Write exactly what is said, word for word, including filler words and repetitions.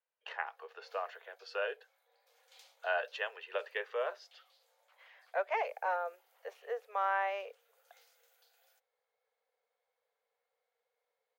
recap of the Star Trek episode. Uh, Jen, would you like to go first? Okay, um, this is my